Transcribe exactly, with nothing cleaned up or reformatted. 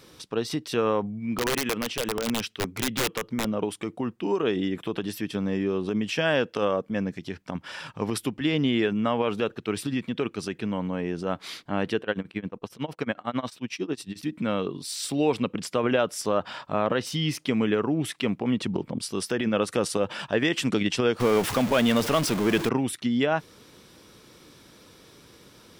Спросить, говорили в начале войны, что грядет отмена русской культуры, и кто-то действительно ее замечает, отмена каких-то там выступлений, на ваш взгляд, который следит не только за кино, но и за театральными какими-то постановками. Она случилась, и действительно сложно представляться российским или русским. Помните, был там старинный рассказ Овеченко, где человек в компании иностранцев говорит «русский я».